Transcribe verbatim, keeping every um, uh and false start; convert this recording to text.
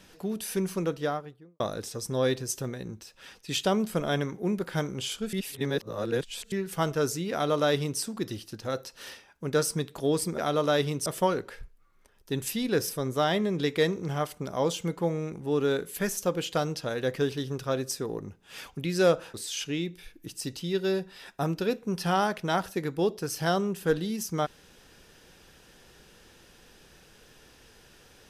gut fünfhundert Jahre jünger als das Neue Testament. Sie stammt von einem unbekannten Schrift, dem er viel Fantasie allerlei hinzugedichtet hat und das mit großem allerlei Erfolg. Denn vieles von seinen legendenhaften Ausschmückungen wurde fester Bestandteil der kirchlichen Tradition. Und dieser schrieb, ich zitiere, am dritten Tag nach der Geburt des Herrn verließ Maria